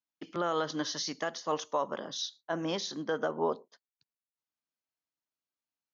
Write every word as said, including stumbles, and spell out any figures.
sensible a les necessitats dels pobres, a més de devot.